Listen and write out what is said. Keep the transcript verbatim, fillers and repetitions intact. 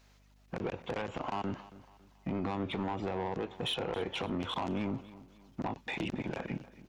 و به طرز آن هنگامی که ما ضوابط و شرایط را می‌خوانیم ما پی میبریم.